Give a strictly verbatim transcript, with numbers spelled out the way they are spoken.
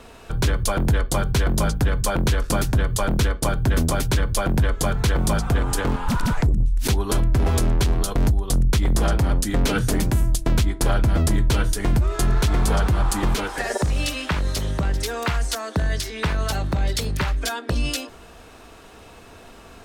Trepa, trepa, trepa, trepa, trepa, trepa, trepa, trepa, trepa, trepa, trepa, trepa. Pula, pula, pula, pula, quica na pipa assim, quica na pipa assim, quica na pipa assim. Bateu a saudade, ela vai ligar pra mim.